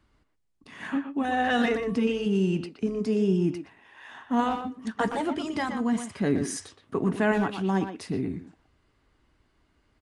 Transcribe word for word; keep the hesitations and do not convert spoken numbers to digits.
Well, indeed, indeed. Um, I've never been down the West Coast, but would very much like to.